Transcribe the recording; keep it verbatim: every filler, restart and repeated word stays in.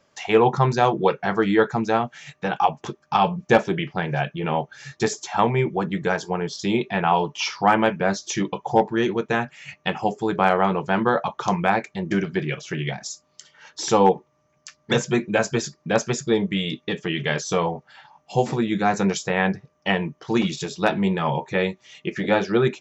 Halo comes out, whatever year comes out, then I'll I'll definitely be playing that. You know, just tell me what you guys want to see, and I'll try my best to incorporate with that. And hopefully by around November, I'll come back and do the videos for you guys. So that's that's basic that's basically be it for you guys. So hopefully you guys understand, and please just let me know, okay? If you guys really